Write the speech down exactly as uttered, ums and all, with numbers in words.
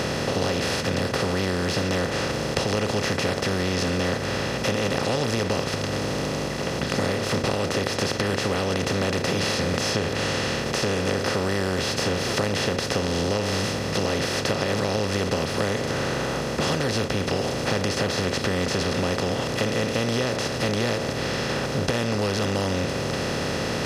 life and their careers and their political trajectories and their and, and all of the above, right? From politics to spirituality to meditation to to their careers to friendships to love life to all of the above, right? Hundreds of people had these types of experiences with Michael, and, and, and yet and yet Ben was among